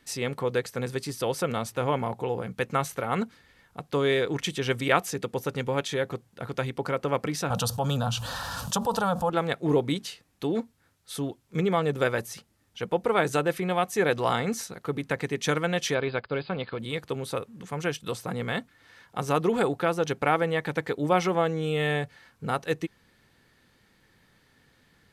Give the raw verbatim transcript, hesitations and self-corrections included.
C M Codex, ten je z dvetisícosemnásť a má okolo pätnásť strán. A to je určite, že viac, je to podstatne bohatšie ako, ako tá Hippokratová prísaha, čo spomínaš. Čo potrebujeme podľa mňa urobiť tu, sú minimálne dve veci. Že poprvé je zadefinovať si red lines, akoby také tie červené čiary, za ktoré sa nechodí, a k tomu sa dúfam, že ešte dostaneme. A za druhé ukázať, že práve nejaké také uvažovanie nad etikou